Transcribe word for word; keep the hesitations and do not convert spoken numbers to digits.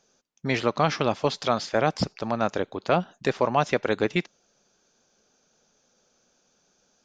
Mijlocașul a fost transferat săptămâna trecută de formația pregătită